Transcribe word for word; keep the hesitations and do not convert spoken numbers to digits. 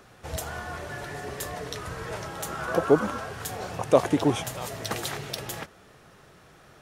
Hopp, hopp. A taktikus.